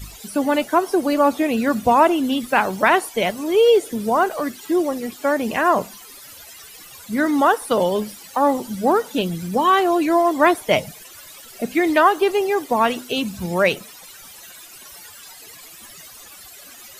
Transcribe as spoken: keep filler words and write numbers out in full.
So when it comes to weight loss journey, your body needs that rest day, at least one or two when you're starting out. Your muscles are working while you're on rest day. If you're not giving your body a break,